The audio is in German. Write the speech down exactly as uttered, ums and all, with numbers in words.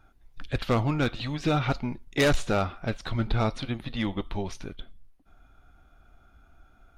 Etwa hundert User hatten "Erster" als Kommentar zu dem Video gepostet.